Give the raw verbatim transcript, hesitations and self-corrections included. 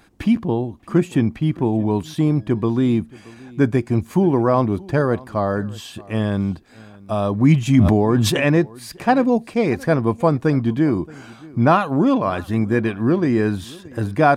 People, Christian people, will seem to believe that they can fool around with tarot cards and uh, Ouija boards, and it's kind of okay. It's kind of a fun thing to do, not realizing that it really is has got